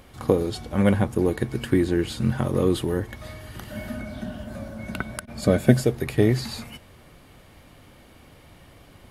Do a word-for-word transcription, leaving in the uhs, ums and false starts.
closed. I'm going to have to look at the tweezers and how those work. So I fixed up the case.